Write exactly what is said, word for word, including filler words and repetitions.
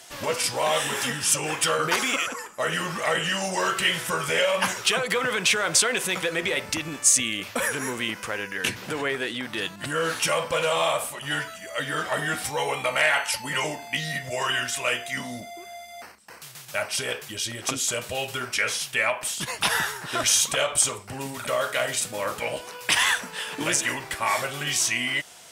What's wrong with you, soldier? Maybe are you are you working for them? Governor Ventura, I'm starting to think that maybe I didn't see the movie Predator the way that you did. You're jumping off. You're you're are you throwing the match? We don't need warriors like you. That's it. You see, it's a simple. They're just steps. They're steps of blue dark ice marble, like you'd commonly see.